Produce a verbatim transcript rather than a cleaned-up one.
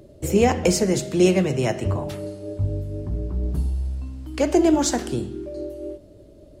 decía ese despliegue mediático. ¿Qué tenemos aquí?